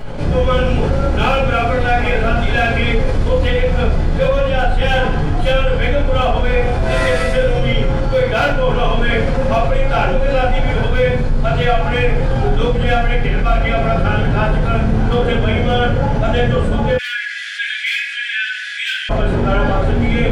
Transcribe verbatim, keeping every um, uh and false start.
ਨਾਲ ਬਰਾਬਰ ਲਾ ਕੇ ਸਾਥੀ ਲਾ ਕੇ ਉੱਥੇ ਇੱਕ ਇਹੋ ਜਿਹਾ ਸ਼ਹਿਰ ਸ਼ਹਿਰ ਬੇਗਮਪੁਰਾ ਹੋਵੇ ਜਿੱਥੇ ਕਿਸੇ ਨੂੰ ਵੀ ਕੋਈ ਡਰ ਨਾ ਹੋਵੇ, ਆਪਣੀ ਧਾਰਮਿਕ ਆਜ਼ਾਦੀ ਵੀ ਹੋਵੇ ਅਤੇ ਆਪਣੇ ਲੋਕ ਜੇ ਆਪਣੇ ਢਿੱਡ ਭਰ ਕੇ ਆਪਣਾ ਖਾਣ ਖਾ ਚੁੱਕਣ ਉੱਥੇ ਬੇਈਮਾਨ ਅਤੇ ਜੋ